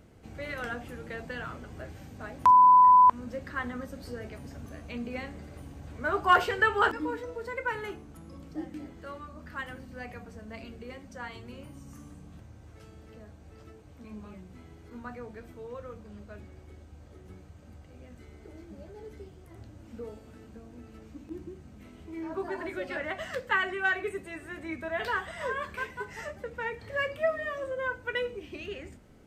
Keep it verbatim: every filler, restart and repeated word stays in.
पे और आप शुरू करते हैं राउंड नंबर फाइव। मुझे खाने में सबसे ज्यादा क्या पसंद है? इंडियन। मैं वो क्वेश्चन तो बहुत क्वेश्चन पूछा नहीं पहले, तो मेरे को खाने में सबसे ज्यादा क्या पसंद है? इंडियन, चाइनीज, क्या इंडियन। मम्मा के हो गए फोर और गुन्नू का ठीक है दो दो। इनको कितनी कुछ हो रहा है, पहली बार किसी चीज से जीत रहे ना तो अपने ही